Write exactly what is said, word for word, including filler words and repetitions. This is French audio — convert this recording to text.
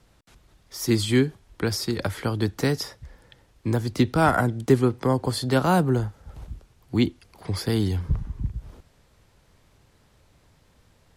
Ses yeux, placés à fleur de tête, n'avaient-ils pas un développement considérable ? Oui, Conseil.